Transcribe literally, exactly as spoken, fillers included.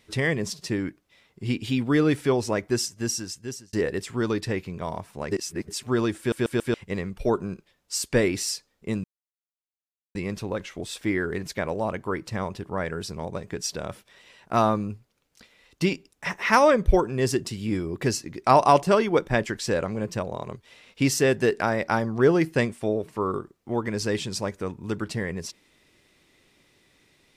Tarrant Institute, he he really feels like this this is this is it. It's really taking off. Like it's it's really feel, feel, feel, feel an important space in the intellectual sphere, and it's got a lot of great talented writers and all that good stuff. Um, do you, how important is it to you? Because I'll I'll tell you what Patrick said. I'm going to tell on him. He said that I I'm really thankful for organizations like the Libertarian Institute